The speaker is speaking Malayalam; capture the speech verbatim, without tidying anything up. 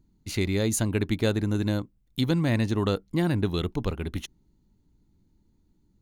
ശരിയായി സംഘടിപ്പിക്കാതിരുന്നതിന് ഇവന്റ് മാനേജരോട് ഞാൻ എന്റെ വെറുപ്പ് പ്രകടിപ്പിച്ചു.